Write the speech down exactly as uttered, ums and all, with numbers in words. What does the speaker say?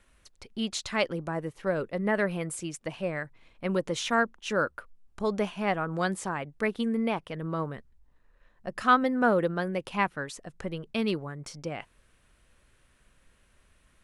each tightly by the throat. Another hand seized the hair, and with a sharp jerk, pulled the head on one side, breaking the neck in a moment. A common mode among the Kaffirs of putting anyone to death.